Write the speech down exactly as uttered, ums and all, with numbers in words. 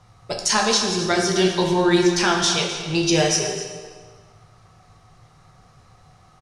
McTavish was a resident of Voorhees Township, New Jersey.